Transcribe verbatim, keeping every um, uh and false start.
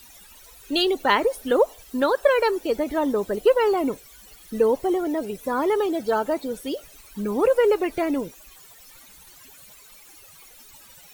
నేను పారిస్లో నోత్రడమ్ కేథడ్రాల్ లోపలికి వెళ్ళాను. లోపల ఉన్న విశాలమైన జాగా చూసి నోరు వెళ్ళబెట్టాను.